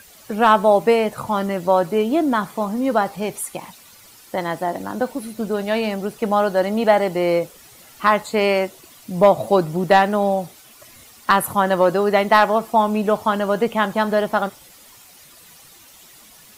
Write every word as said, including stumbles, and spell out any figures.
روابط، خانواده، یه مفاهیمی رو باید حفظ کرد به نظر من، به خصوص تو دنیای امروز که ما رو داره میبره به هرچه با خود بودن و از خانواده بودن، در واقع فامیل و خانواده کم کم داره فقط